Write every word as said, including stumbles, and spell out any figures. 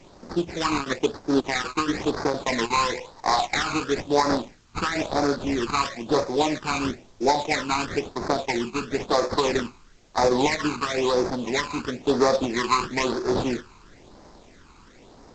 keep warning that the schools have thirty-six cents on the road. Uh, as of this morning, Trane Energy is out for just one penny, one point nine six percent, so we did just start trading. I love these valuations once you can figure out these reverse merger issues.